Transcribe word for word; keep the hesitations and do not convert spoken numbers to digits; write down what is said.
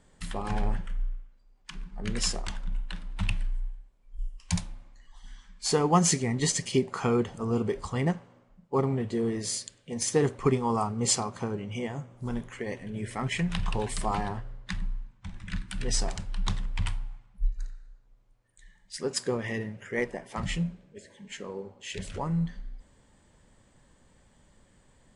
fire a missile. So once again, just to keep code a little bit cleaner, what I'm going to do is, instead of putting all our missile code in here, I'm going to create a new function called fire missile. So let's go ahead and create that function with control shift one.